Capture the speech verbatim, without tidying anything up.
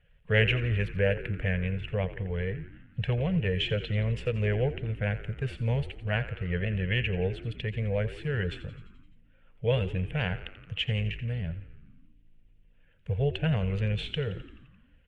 Gradually his bad companions dropped away, until one day Chatillon suddenly awoke to the fact that this most rackety of individuals was taking life seriously, was, in fact, a changed man. The whole town was in a stir.